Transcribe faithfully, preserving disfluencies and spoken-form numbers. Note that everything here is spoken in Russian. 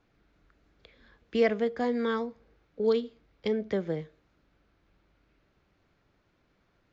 первый канал ой нтв